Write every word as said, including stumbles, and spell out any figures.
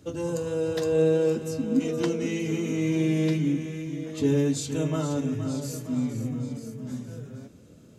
خودت میدونی که عشق من هستی،